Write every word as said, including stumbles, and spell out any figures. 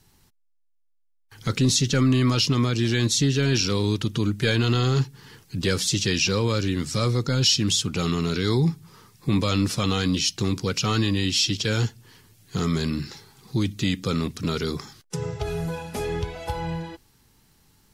Akintsika amin'ny masona marirentsika izao tontolo-piainana dia afitsika izao ary mivavaka sy misodrano anareo homban'ny fanahin'izy Tompo hatrany eny isika. Amen. Hoy ity mpanomponareo.